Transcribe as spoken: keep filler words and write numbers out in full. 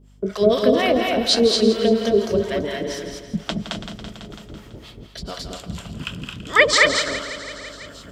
Glow, because I have absolutely no clue what that is. Stop, stop.